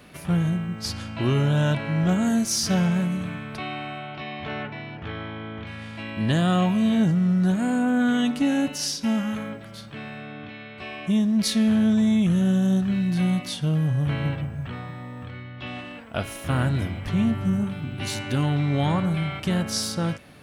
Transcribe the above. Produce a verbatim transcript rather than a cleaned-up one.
Friends were at my side. Now when I get sucked into the undertow, I find that people just don't wanna get sucked